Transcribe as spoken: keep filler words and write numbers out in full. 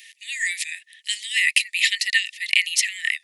Moreover, a lawyer can be hunted up at any time.